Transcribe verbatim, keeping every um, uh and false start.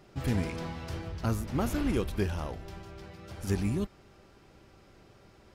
בני, אז מה זה להיות דהאו? זה להיות